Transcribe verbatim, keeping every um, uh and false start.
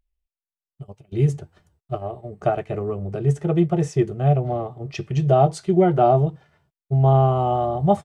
na outra lista, uh, um cara que era o runner da lista, que era bem parecido, né? Era uma, um tipo de dados que guardava uma, uma